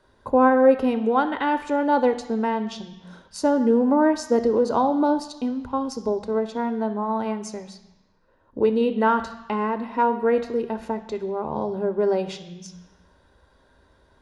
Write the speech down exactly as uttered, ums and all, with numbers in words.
Quarry came one after another to the mansion, so numerous that it was almost impossible to return them all answers. We need not add how greatly affected were all her relations.